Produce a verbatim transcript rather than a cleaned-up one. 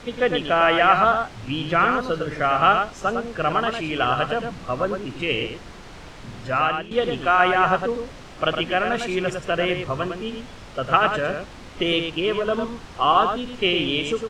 निकायाः बीजाणुसदृशाः संक्रमणशीलाः च भवन्ति चेत् जालीयनिकायाः तु प्रतिकरणशीलस्तरे भवन्ति तथा च ते केवलम् आतिथेयेषु